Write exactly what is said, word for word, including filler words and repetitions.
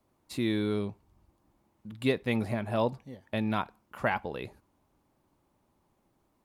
to get things handheld yeah. and not crappily.